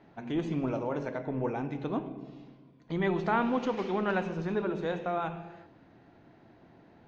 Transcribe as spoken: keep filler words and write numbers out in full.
aquellos simuladores acá con volante y todo. Y me gustaba mucho porque, bueno, la sensación de velocidad estaba